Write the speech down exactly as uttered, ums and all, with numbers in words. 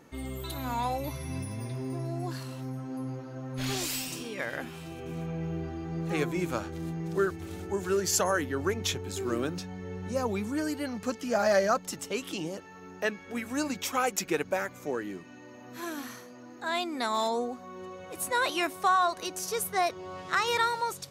Oh. Oh. Oh dear. Hey, Aviva. We're we're really sorry your ring chip is ruined. Yeah, we really didn't put the eye up to taking it. And we really tried to get it back for you. I know. It's not your fault. It's just that I had almost